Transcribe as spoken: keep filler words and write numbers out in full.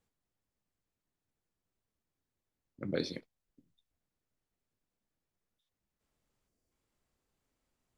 Vabbè, sì.